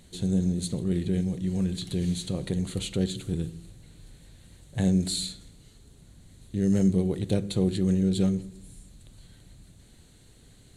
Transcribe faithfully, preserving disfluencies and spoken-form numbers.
And then it's not really doing what you wanted to do and you start getting frustrated with it. And you remember what your dad told you when you was young.